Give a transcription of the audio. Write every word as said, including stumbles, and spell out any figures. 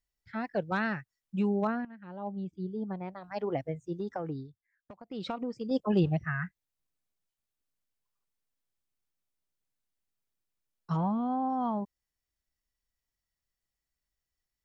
ถ้าเกิดว่ายูว่างนะคะเรามีซีรีส์มาแนะนำให้ดูแหละเป็นซีรีส์เกาหลีปกติชอบดูซีรีส์เกาหลีไหมคะอ๋อ